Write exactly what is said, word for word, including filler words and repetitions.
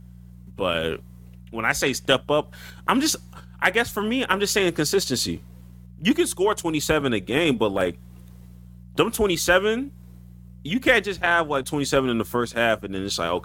But when I say step up, I'm just, I guess for me, I'm just saying consistency. You can score twenty-seven a game, but like them twenty-seven, you can't just have like twenty-seven in the first half and then it's like,